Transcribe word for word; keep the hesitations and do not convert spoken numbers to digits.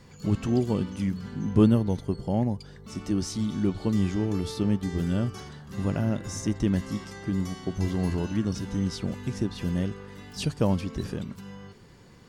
autour du bonheur d'entreprendre. C'était aussi le premier jour, le sommet du bonheur. Voilà ces thématiques que nous vous proposons aujourd'hui dans cette émission exceptionnelle sur quarante-huit F M.